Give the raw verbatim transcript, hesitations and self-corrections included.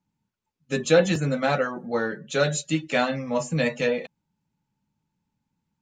The judges in the matter were Judge Dikan Moseneke